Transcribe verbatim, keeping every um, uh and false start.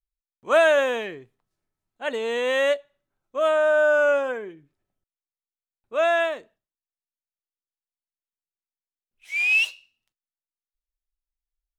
Ouais! Allez! Ouais! Ouais!